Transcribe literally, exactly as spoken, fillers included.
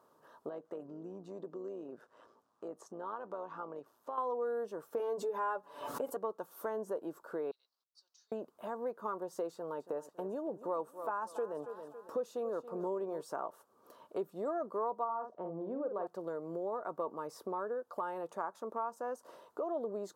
like they lead you to believe. It's not about how many followers or fans you have. It's about the friends that you've created. Treat every conversation like this, and you will grow faster than pushing or promoting yourself. If you're a girl boss and you would like to learn more about my smarter client attraction process, go to louise